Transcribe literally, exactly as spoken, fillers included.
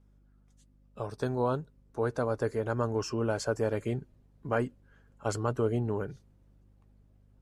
Aurtengoan, poeta batek eramango zuela esatearekin, bai, asmatu egin nuen.